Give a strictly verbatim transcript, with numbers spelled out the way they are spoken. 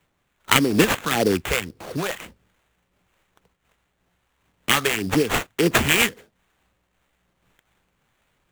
I mean, this Friday came quick. I mean, just, it's here.